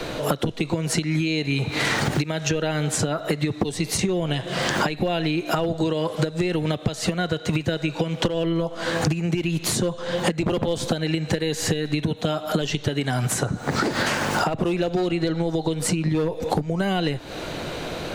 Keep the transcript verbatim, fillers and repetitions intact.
a tutti i consiglieri di maggioranza e di opposizione, ai quali auguro davvero un'appassionata attività di controllo, di indirizzo e di proposta nell'interesse di tutta la cittadinanza. Apro i lavori del nuovo Consiglio Comunale